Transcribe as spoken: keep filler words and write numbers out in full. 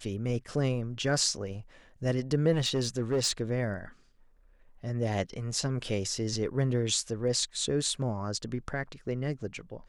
may claim justly that it diminishes the risk of error, and that in some cases it renders the risk so small as to be practically negligible.